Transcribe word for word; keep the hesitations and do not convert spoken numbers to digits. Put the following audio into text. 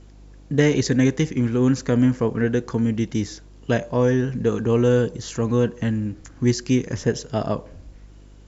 there is A negative influence coming from other commodities. Like oil, the dollar is stronger and risky assets are out